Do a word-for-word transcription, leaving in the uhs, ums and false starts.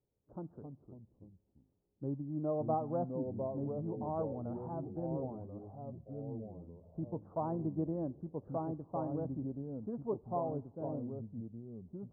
country. Maybe you know about Maybe refugees. You know about Maybe refugees. you are one or have been one. Or have been one. People trying to get in. People, people trying to find refuge. Here's what Paul is saying.